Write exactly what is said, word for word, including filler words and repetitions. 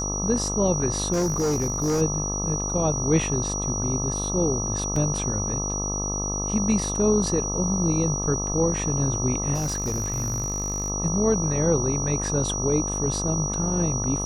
This love is so great a good that God wishes to be the sole dispenser of it. He bestows it only in proportion as we ask it of Him, and ordinarily makes us wait for some time before